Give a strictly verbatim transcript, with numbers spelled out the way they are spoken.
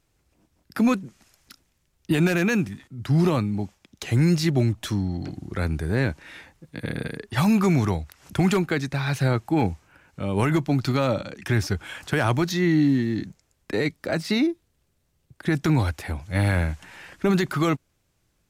그 뭐 옛날에는 누런 뭐 갱지봉투라는 데에 현금으로 동전까지 다 사갖고 어, 월급 봉투가 그랬어요. 저희 아버지 때까지 그랬던 것 같아요. 예. 그러면 이제 그걸